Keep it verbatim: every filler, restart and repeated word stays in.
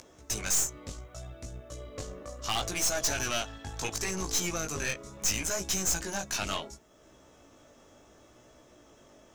ています。ハートリサーチャーでは特定のキーワードで人材検索が可能。